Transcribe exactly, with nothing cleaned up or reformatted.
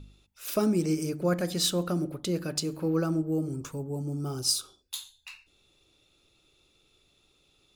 Famire ekwata kisooka mu kuteekateeka obulamu bw'omuntu obw'omu maaso.